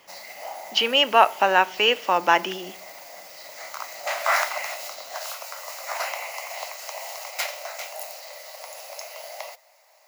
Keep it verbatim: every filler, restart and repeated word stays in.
Jimmy bought falafel for Buddie.